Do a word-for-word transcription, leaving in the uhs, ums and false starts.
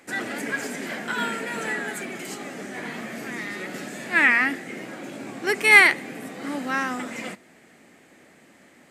Ah, look at, oh wow.